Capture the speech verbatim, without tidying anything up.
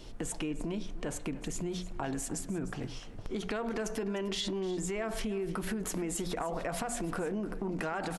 Es geht nicht, das gibt es nicht, alles ist möglich. Ich glaube, dass wir Menschen sehr viel gefühlsmäßig auch erfassen können und gerade